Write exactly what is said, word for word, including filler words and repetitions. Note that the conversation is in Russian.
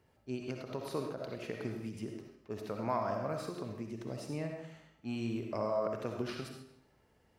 И это тот сон, который человек видит. То есть он маем расут, он видит во сне. И э, это в большинстве